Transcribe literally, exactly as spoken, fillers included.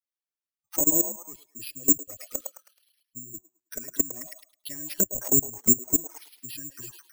Following his missionary process, he collectively cancer afford people mission to